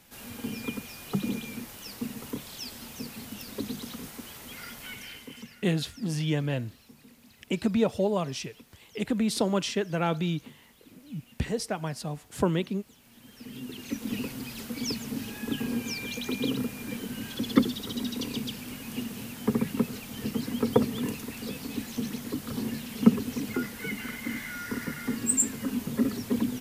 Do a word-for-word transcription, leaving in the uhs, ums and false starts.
is Z M N. It could be a whole lot of shit. It could be so much shit that I'll be pissed at myself for making.